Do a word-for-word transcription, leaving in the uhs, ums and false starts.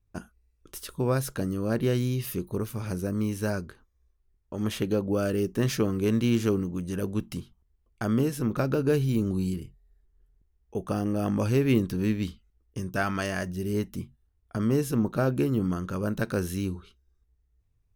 tikikubasikanya wari ahiife kurufa haza amaizi aga. Omushega gwareeta enshonga endiijo nigugira guti amaizi mukaga gahingwire okangambaho ebintu bibi entaama yagira eti amaizi mukaga enyuma nkaba ntakaziihwe.